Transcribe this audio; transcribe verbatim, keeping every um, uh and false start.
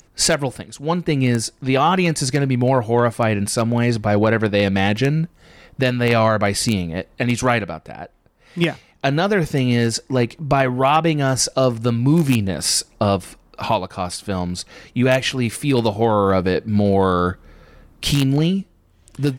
several things. One thing is the audience is going to be more horrified in some ways by whatever they imagine than they are by seeing it. And he's right about that. Yeah. Another thing is, like, by robbing us of the moviness of Holocaust films, you actually feel the horror of it more keenly. The